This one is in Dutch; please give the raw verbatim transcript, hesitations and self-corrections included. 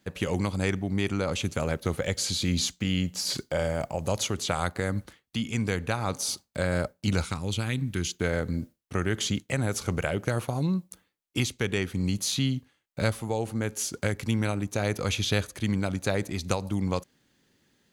heb je ook nog een heleboel middelen, als je het wel hebt over ecstasy, speed, uh, al dat soort zaken, die inderdaad uh, illegaal zijn. Dus de productie en het gebruik daarvan is per definitie uh, verwoven met uh, criminaliteit. Als je zegt criminaliteit is dat doen wat